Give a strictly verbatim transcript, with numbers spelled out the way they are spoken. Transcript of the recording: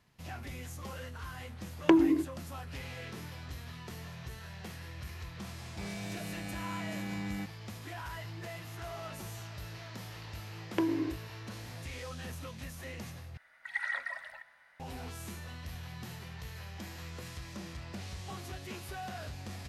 Ja, wir rollen ein, um mich zu vergehen. Das Detail, wir halten den Fluss. Dion ist logistisch. Unsere Dienste